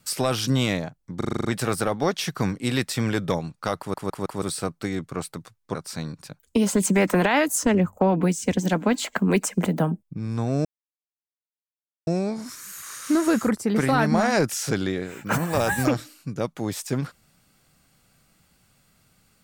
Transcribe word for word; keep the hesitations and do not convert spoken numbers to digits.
сложнее быть разработчиком или тимлидом? Как вы, вы, вы, вы высоты просто оцените? Если тебе это нравится, легко быть и разработчиком, и тимлидом. Ну... Ну, выкрутились, принимается ладно. ли? Ну, ладно, допустим.